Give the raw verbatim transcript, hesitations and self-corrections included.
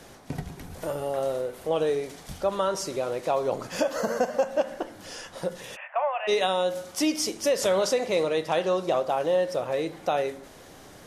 誒、uh, 我哋今晚時間係夠用。咁我哋誒、uh, 之前即係上個星期我哋睇到猶大咧，就喺第